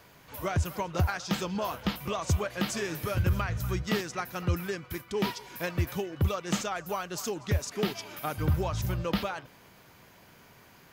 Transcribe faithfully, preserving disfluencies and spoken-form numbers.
Rising from the ashes of mud, blood, sweat and tears, burning mics for years like an Olympic torch. Any cold-blooded sidewinder soul gets scorched. I don't watch for no bad